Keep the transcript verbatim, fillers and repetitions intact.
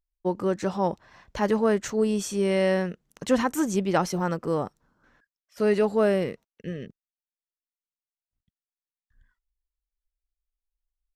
播歌之后，他就会出一些就是他自己比较喜欢的歌，所以就会嗯。